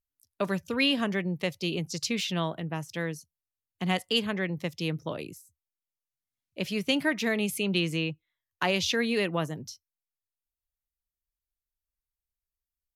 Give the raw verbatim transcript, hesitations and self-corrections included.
over three hundred fifty institutional investors, and has eight hundred fifty employees. If you think her journey seemed easy, I assure you it wasn't.